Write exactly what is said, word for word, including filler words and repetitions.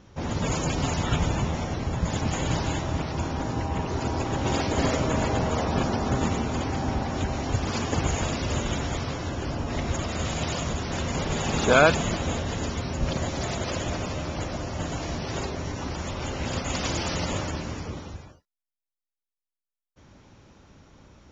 Chad?